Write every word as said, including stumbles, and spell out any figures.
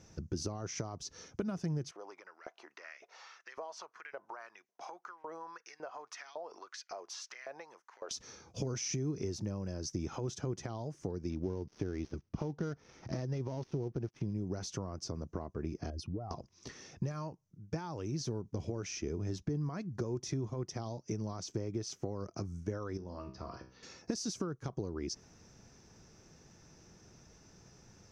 the bazaar shops, but nothing that's really going to wreck your day. They've also put in a brand new poker room in the hotel. It looks outstanding. Of course, Horseshoe is known as the host hotel for the World Series of Poker, and they've also opened a few new restaurants on the property as well. Now, Bally's, or the Horseshoe, has been my go-to hotel in Las Vegas for a very long time. This is for a couple of reasons.